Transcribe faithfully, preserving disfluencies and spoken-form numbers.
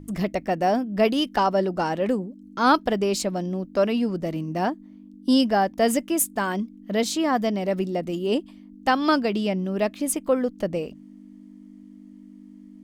ಘಟಕದ ಗಡಿ ಕಾವಲುಗಾರರು ಆ ಪ್ರದೇಶವನ್ನು ತೊರೆಯುವುದರಿಂದ, ಈಗ ತಜಿಕಿಸ್ತಾನ್ ರಶಿಯಾದ ನೆರವಿಲ್ಲದೆಯೇ ತಮ್ಮ ಗಡಿಯನ್ನು ರಕ್ಷಿಸಿಕೊಳ್ಳುತ್ತದೆ.